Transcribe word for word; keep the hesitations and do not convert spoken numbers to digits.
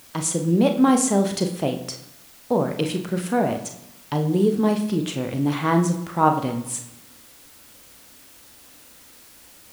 I submit myself to fate, or, if you prefer it, I leave my future in the hands of Providence.